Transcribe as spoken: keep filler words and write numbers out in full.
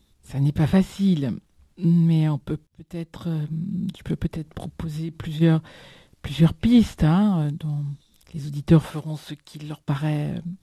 Ça n'est pas facile, mais on peut peut-être, euh, je peux peut-être proposer plusieurs, plusieurs pistes, hein, dont les auditeurs feront ce qui leur paraît